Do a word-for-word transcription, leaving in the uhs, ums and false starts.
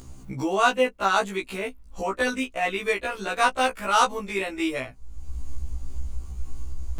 ਗੋਆ ਦੇ ਤਾਜ ਵਿਖੇ ਹੋਟਲ ਦੀ ਐਲੀਵੇਟਰ ਲਗਾਤਾਰ ਖ਼ਰਾਬ ਹੁੰਦੀ ਰਹਿੰਦੀ ਹੈ।